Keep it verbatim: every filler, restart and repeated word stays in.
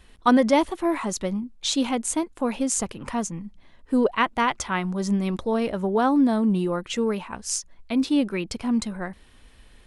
On the death of her husband, she had sent for his second cousin, who at that time was in the employ of a well-known New York jewelry house, and he agreed to come to her.